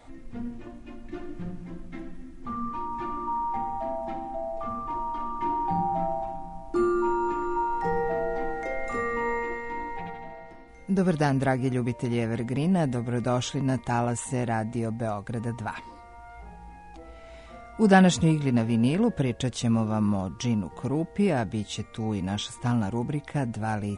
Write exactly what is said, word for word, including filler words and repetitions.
Dobar dan, dragi ljubitelji Evergreena, dobrodošli na talase Radio Beograda dva. U današnjoj igli na vinilu pričat ćemo vam o džinu Krupi, a bit će tu i naša stalna rubrika Dva lica